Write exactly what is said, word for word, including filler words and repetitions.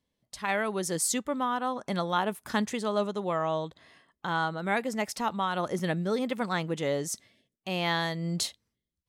Tyra was a supermodel in a lot of countries all over the world. Um, America's Next Top Model is in a million different languages. And